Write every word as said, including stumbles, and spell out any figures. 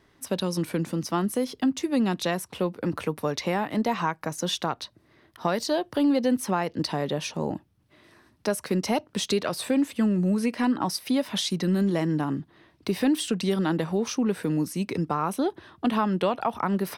zweitausendfünfundzwanzig im Tübinger Jazzclub im Club Voltaire in der Haaggasse statt. Heute bringen wir den zweiten Teil der Show. Das Quintett besteht aus fünf jungen Musikern aus vier verschiedenen Ländern. Die fünf studieren an der Hochschule für Musik in Basel und haben dort auch angefangen,